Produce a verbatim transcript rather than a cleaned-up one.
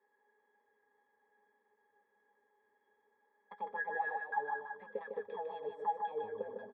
I think we're gonna uh, pick it up with Kelly in a second.